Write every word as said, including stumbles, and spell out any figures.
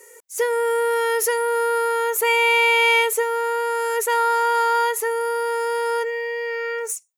su su se su so sun